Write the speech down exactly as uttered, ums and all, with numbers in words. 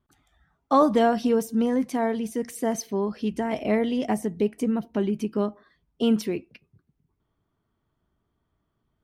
Although he was militarily successful, he died early as a victim of political intrigue.